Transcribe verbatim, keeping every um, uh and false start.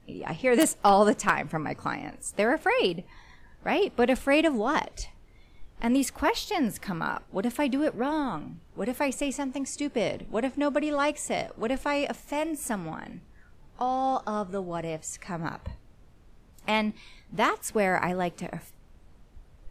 I hear this all the time from my clients. They're afraid, right? But afraid of what? And these questions come up. What if I do it wrong? What if I say something stupid? What if nobody likes it? What if I offend someone? All of the what ifs come up. And that's where I like to